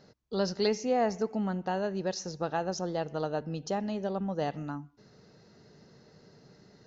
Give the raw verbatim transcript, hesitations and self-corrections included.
L'església és documentada diverses vegades al llarg de l'edat mitjana i de la moderna.